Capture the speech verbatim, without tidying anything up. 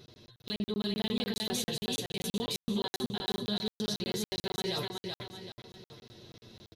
La indumentària que es fa servir és molt semblant a totes les esglésies de Mallorca.